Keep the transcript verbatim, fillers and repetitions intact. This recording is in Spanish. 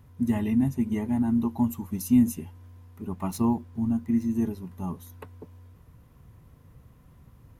Yelena seguía ganando con suficiencia, pero pasó una crisis de resultados.